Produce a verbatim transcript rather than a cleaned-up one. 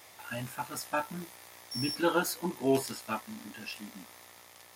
Einfaches Wappen, mittleres und großes Wappen unterschieden.